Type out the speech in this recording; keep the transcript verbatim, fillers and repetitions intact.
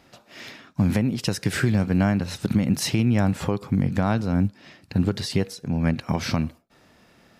Und wenn ich das Gefühl habe, nein, das wird mir in zehn Jahren vollkommen egal sein, dann wird es jetzt im Moment auch schon